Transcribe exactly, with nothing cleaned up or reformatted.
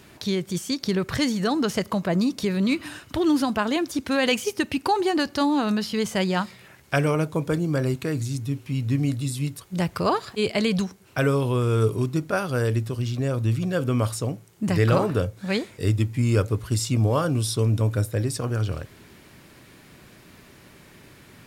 qui est ici, qui est le président de cette compagnie, qui est venu pour nous en parler un petit peu. Elle existe depuis combien de temps, euh, Monsieur Essaya ? Alors, la compagnie Malaika existe depuis deux mille dix-huit. D'accord. Et elle est d'où ? Alors, euh, au départ, elle est originaire de Villeneuve-de-Marsan, des Landes. Oui. Et depuis à peu près six mois, nous sommes donc installés sur Bergerac.